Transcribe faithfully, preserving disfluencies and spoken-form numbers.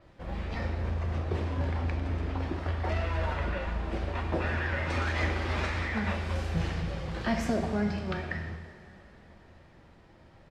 Excellent quarantine work.